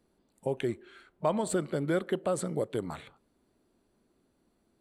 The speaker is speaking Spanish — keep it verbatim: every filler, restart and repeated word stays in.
Ok, vamos a entender qué pasa en Guatemala.